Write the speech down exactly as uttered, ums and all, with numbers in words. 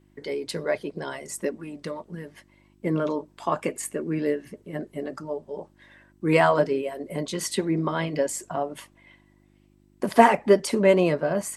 day to recognize that we don't live in little pockets, that we live in, in a global reality, and, and just to remind us of the fact that too many of us